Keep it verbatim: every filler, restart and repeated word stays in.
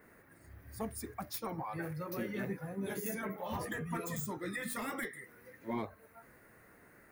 सबसे अच्छा माल है। ये सिर्फ पच्चीस सौ का, ये शाह देखे। वाह